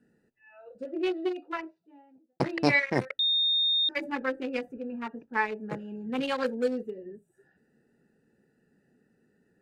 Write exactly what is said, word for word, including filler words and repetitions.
Doesn't give me a question. Every year, it's my birthday, he has to give me half his prize money, and then he always loses.